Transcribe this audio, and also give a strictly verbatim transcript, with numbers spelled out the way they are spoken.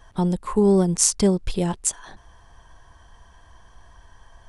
on the cool and still piazza.